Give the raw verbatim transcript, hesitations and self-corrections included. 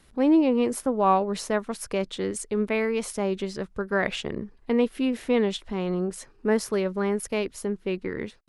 Leaning against the wall were several sketches in various stages of progression, and a few finished paintings, mostly of landscapes and figures.